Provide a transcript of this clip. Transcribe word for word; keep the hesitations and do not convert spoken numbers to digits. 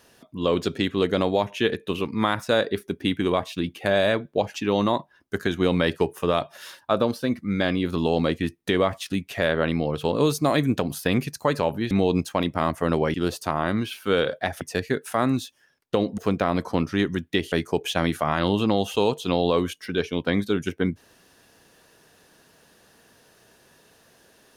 loads of people are going to watch it. It doesn't matter if the people who actually care watch it or not, because we'll make up for that. I don't think many of the lawmakers do actually care anymore at all. It was not even don't think, it's quite obvious. More than twenty pounds for an away times for F A ticket fans don't up and down the country at ridiculous Cup semi-finals and all sorts and all those traditional things that have just been